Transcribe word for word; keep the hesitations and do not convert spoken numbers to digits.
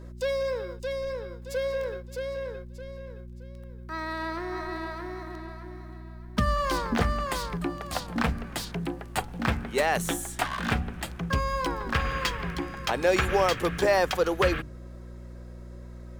Yes. I know you weren't prepared for the way we